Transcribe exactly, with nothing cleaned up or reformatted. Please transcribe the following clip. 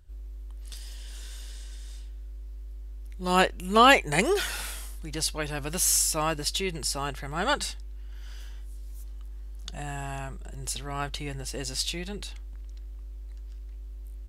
Light lightning. We just wait over this side, the student side, for a moment. Um, and it's arrived here, and this is a student.